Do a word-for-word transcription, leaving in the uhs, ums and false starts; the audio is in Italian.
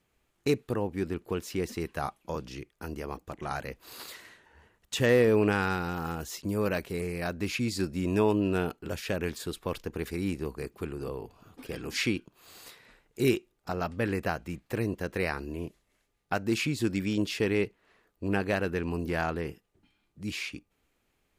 e proprio del qualsiasi età oggi andiamo a parlare. C'è una signora che ha deciso di non lasciare il suo sport preferito, che è quello do, che è lo sci, e alla bella età di trentatré anni ha deciso di vincere una gara del mondiale di sci.